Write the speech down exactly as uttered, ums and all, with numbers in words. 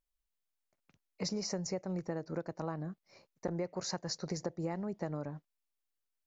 És llicenciat en literatura catalana i també ha cursat estudis de piano i tenora.